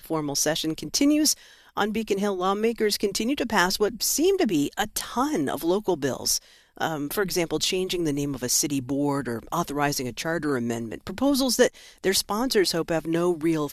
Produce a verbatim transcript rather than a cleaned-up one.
Formal session continues. On Beacon Hill, lawmakers continue to pass what seem to be a ton of local bills. Um, for example, changing the name of a city board or authorizing a charter amendment, proposals that their sponsors hope have no real